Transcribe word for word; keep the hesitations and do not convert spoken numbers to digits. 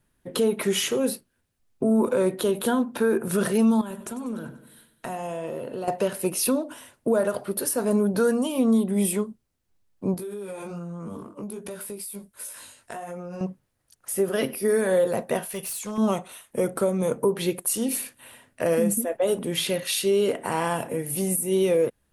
quelque chose où euh, quelqu'un peut vraiment atteindre euh, la perfection, ou alors plutôt ça va nous donner une illusion de, euh, de perfection. Euh, c'est vrai que euh, la perfection euh, comme objectif, euh, Mhm. ça va être de chercher à viser